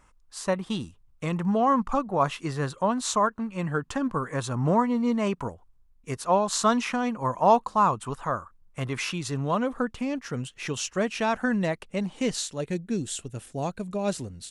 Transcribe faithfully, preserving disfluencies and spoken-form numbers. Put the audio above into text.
said he, "and Marm Pugwash is as unsartain in her temper as a morning in April. It's all sunshine or all clouds with her, and if she's in one of her tantrums she'll stretch out her neck and hiss like a goose with a flock of goslings.